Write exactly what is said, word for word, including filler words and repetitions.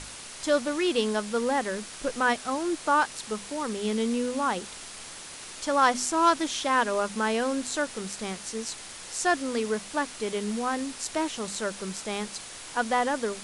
till the reading of the letter put my own thoughts before me in a new light, till I saw the shadow of my own circumstances suddenly reflected in one special circumstance of that other